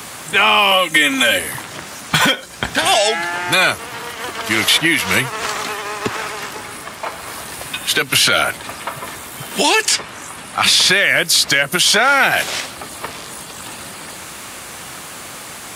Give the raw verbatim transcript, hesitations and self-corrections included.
dog in there. Dog? Now, if you'll excuse me. Step aside. What? I said step aside.